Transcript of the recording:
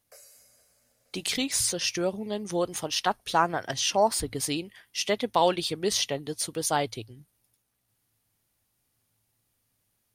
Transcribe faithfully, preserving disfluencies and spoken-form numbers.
Die Kriegszerstörungen wurden von Stadtplanern als Chance gesehen, städtebauliche Missstände zu beseitigen.